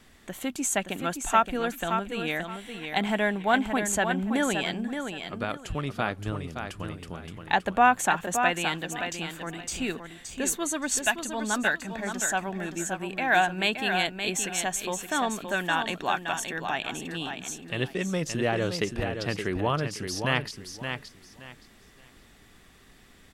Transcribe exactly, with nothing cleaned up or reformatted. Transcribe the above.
the fifty-second most popular film of the year, and had earned one point seven million, about twenty-five million in twenty twenty, at the box office by the end of nineteen forty-two. This was a respectable number compared to several movies of the era, making it a successful film, though not a blockbuster by any means. And if inmates of the Idaho State Penitentiary wanted some snacks,